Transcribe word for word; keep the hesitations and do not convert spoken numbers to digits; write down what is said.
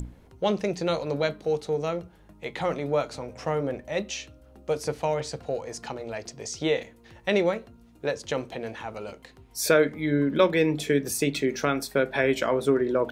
One thing to note on the web portal though, it currently works on Chrome and Edge, but Safari support is coming later this year. Anyway, let's jump in and have a look. So you log into the C two transfer page. I was already logged